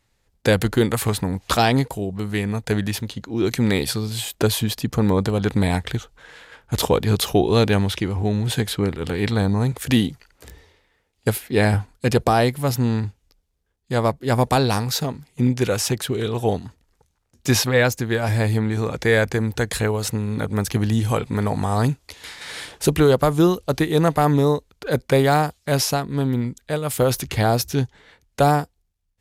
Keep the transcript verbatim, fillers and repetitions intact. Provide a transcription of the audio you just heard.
da jeg begyndte at få sådan nogle drengegruppe venner, da vi ligesom gik ud af gymnasiet, der synes de på en måde, det var lidt mærkeligt. Jeg tror, de havde troet, at jeg måske var homoseksuel eller et eller andet, ikke? Fordi jeg, ja, at jeg bare ikke var sådan... Jeg var, jeg var bare langsom inde i det der seksuelle rum. Det sværeste ved at have hemmeligheder, det er dem, der kræver sådan, at man skal vedligeholde dem enormt meget, ikke? Så blev jeg bare ved, og det ender bare med, at da jeg er sammen med min allerførste kæreste, der